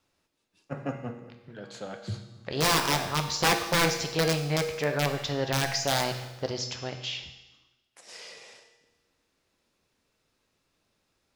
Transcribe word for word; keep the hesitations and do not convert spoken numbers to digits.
That sucks. But yeah, I'm, I'm sacrificed to getting Nick drug over to the dark side that is Twitch.